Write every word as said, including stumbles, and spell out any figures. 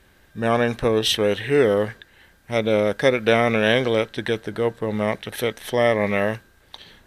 mounting post right here. Had to cut it down and angle it to get the GoPro mount to fit flat on there.